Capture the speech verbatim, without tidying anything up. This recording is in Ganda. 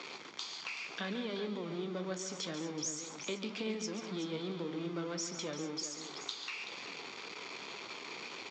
Ani yayimba oluyimba lwa City Rose? Eddie Kenzo ye yayimba oluyimba lwa City Rose.